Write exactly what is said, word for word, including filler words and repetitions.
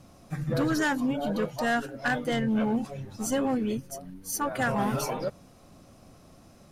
douze avenue du Docteur Abdelnour, zéro huit, cent quarante